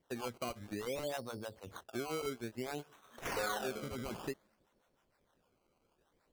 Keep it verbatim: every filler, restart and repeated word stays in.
gostar de ervas, essas coisas, hein? Eu gostei.